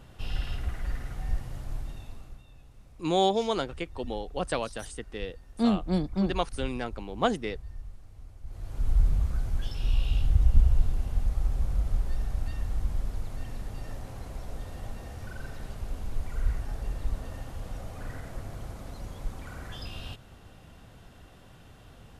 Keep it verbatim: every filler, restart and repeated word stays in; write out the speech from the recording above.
もうほんまなんか結構もうわちゃわちゃしててさ、うんうんうん、でまあ普通になんかもうマジで